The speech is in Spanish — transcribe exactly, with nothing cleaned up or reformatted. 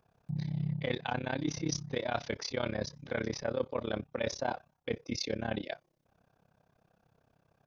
El análisis de afecciones realizado por la empresa peticionaria.